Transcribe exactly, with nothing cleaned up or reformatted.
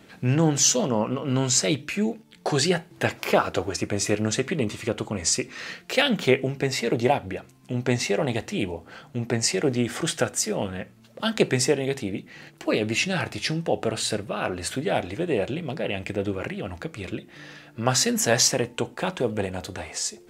non sono, no, non sei più così attaccato a questi pensieri, non sei più identificato con essi, che anche un pensiero di rabbia, un pensiero negativo, un pensiero di frustrazione, anche pensieri negativi, puoi avvicinartici un po' per osservarli, studiarli, vederli, magari anche da dove arrivano, capirli, ma senza essere toccato e avvelenato da essi.